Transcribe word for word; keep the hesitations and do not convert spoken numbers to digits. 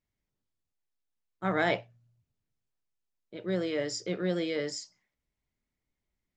All right. It really is. It really is.